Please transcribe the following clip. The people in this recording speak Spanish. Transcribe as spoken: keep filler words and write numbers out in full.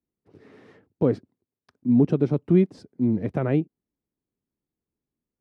Pues muchos de esos tweets mm, están ahí.